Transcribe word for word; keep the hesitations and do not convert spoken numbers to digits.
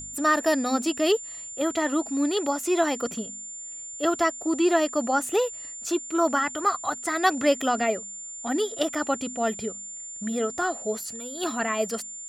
राजमार्ग नजिकै एउटा रुखमुनि बसिरहेको थिएँ, एउटा कुदिरहेको बसले चिप्लो बाटोमा अचानक ब्रेक लगायो अनि एकापट्टि पल्ट्यो। मेरो त होस नै हराएजस्तो।